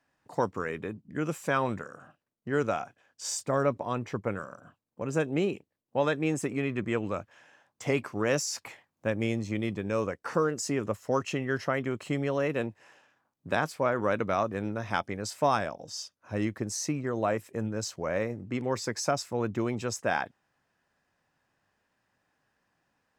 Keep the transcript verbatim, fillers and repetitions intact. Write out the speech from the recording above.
Incorporated, you're the founder. You're the startup entrepreneur. What does that mean? Well, that means that you need to be able to take risk. That means you need to know the currency of the fortune you're trying to accumulate. And that's why I write about in the Happiness Files, how you can see your life in this way, be more successful at doing just that.